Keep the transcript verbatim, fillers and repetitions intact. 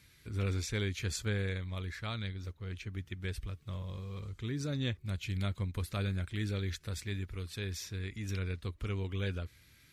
Razveselit će sve mališane za koje će biti besplatno klizanje. Znači nakon postavljanja klizališta slijedi proces izrade tog prvog leda.